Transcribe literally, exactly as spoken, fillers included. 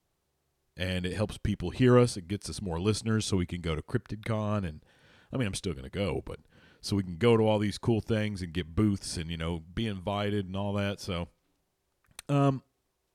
And it helps people hear us. It gets us more listeners so we can go to CryptidCon. And, I mean, I'm still going to go, but so we can go to all these cool things and get booths and, you know, be invited and all that. So, um,